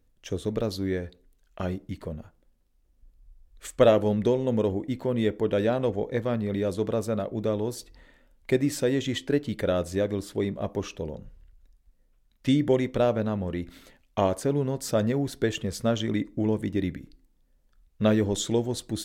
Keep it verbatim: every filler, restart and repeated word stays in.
čo zobrazuje aj ikona. V pravom dolnom rohu ikony je podľa Jánovho evanjelia zobrazená udalosť, kedy sa Ježiš tretíkrát zjavil svojim apoštolom. Tí boli práve na mori a celú noc sa neúspešne snažili uloviť ryby. Na jeho slovo spustil